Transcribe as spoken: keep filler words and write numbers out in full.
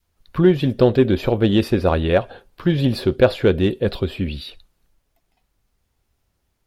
Plus il tentait de surveiller ses arrières, plus il se persuadait être suivi.